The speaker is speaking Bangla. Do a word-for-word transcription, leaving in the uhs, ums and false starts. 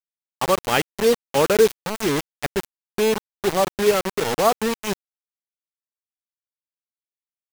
আমার মাইগ্রেন অর্ডারের সঙ্গে একটা উপহার দিয়ে আমি অবাক হয়ে গিয়েছি।